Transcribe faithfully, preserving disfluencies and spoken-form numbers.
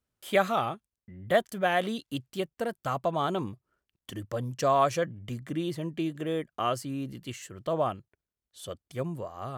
ह्यः death valley इत्यत्र तापमानं त्रिपञ्चाशत् डिग्री सेण्टिग्रेड् आसीदिति श्रुतवान्, सत्यं वा?